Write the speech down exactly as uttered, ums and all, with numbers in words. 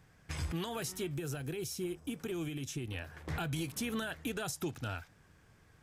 Новости без агрессии и преувеличения. Объективно и доступно.